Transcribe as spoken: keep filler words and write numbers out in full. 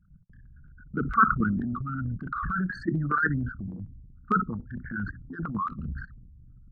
The Parkland includes the Cardiff City Riding School, football pitches, and allotments.